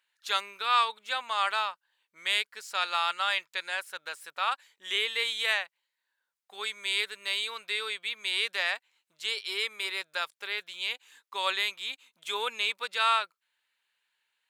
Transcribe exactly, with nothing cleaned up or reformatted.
चंगा होग जां माड़ा, में इक सलाना इंटरनैट्ट सदस्यता लेई लेई ऐ। कोई मेद नेईं होंदे होई बी मेद ऐ जे एह् मेरे दफतरै दियें कॉलें गी जोह् नेईं पजाग।